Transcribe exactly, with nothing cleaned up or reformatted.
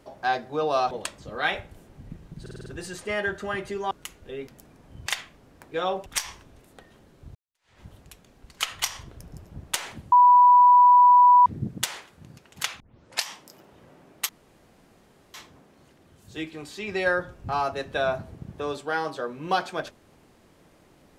Aguila bullets, all right? So, so this is standard twenty-two long. There you go. So you can see there uh, that the, those rounds are much, much